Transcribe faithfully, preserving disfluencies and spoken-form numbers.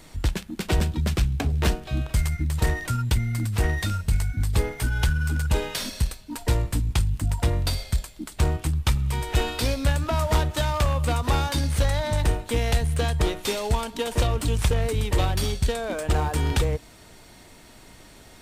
Save an eternal day.